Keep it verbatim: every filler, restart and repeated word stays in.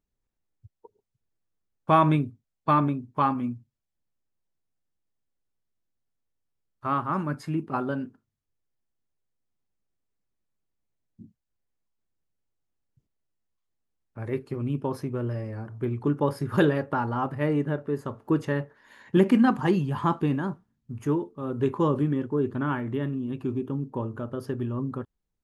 Farming, farming, farming. हाँ हाँ, मछली पालन। अरे क्यों नहीं पॉसिबल है यार, बिल्कुल पॉसिबल है, तालाब है इधर पे, सब कुछ है। लेकिन ना भाई यहाँ पे ना, जो अ, देखो अभी मेरे को इतना आइडिया नहीं है क्योंकि तुम कोलकाता से बिलोंग